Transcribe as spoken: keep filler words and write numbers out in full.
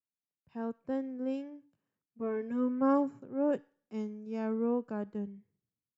Pelton Link Bournemouth Road and Yarrow Garden